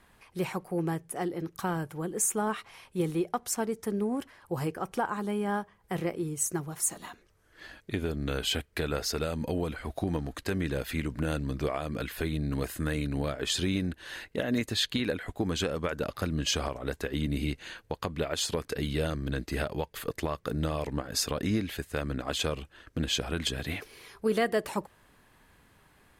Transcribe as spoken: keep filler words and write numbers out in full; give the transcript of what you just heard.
لحكومة الإنقاذ والإصلاح يلي أبصرت النور، وهيك أطلق عليها الرئيس نواف سلام. إذن شكل سلام أول حكومة مكتملة في لبنان منذ عام ألفين واثنين وعشرين، يعني تشكيل الحكومة جاء بعد أقل من شهر على تعيينه وقبل عشرة أيام من انتهاء وقف إطلاق النار مع إسرائيل في الثامن عشر من الشهر الجاري. ولادة حكومة